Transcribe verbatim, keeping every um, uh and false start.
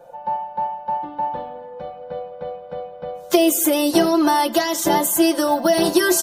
They say, oh my gosh, I see the way you